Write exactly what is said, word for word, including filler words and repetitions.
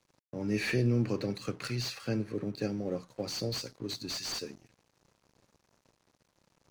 En effet, nombre d'entreprises freinent volontairement leur croissance à cause de ces seuils.